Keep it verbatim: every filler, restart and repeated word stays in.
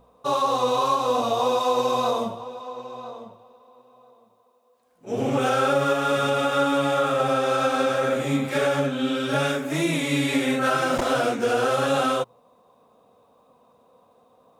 أولئك الذين هدى